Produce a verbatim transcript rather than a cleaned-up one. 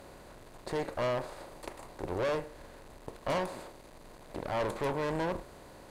take off the delay, off, get out of program mode,